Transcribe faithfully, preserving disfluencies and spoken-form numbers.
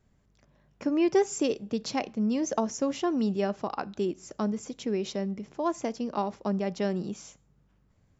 commuters said they checked the news or social media for updates on the situation before setting off on their journeys